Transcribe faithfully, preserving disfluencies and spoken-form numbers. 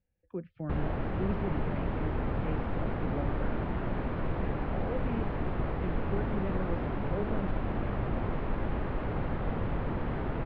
liquid form easy to drink and taste slightly lower. All of these important minerals and whole bunch